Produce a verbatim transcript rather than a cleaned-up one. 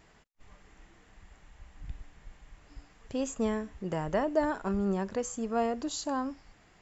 песня да да да у меня красивая душа